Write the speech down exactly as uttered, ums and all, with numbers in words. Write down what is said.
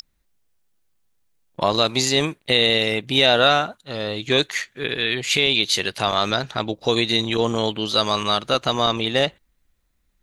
Valla bizim eee, bir ara eee YÖK eee, şeye geçirdi tamamen. Ha, bu Covid'in yoğun olduğu zamanlarda tamamıyla